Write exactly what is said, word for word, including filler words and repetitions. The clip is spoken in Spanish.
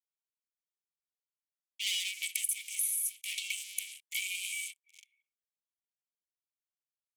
Es, es súper lindo. Eh,